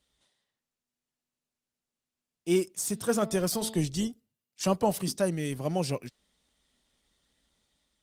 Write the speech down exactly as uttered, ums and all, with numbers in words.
Et c'est très intéressant ce que je dis. Je suis un peu en freestyle, mais vraiment, je,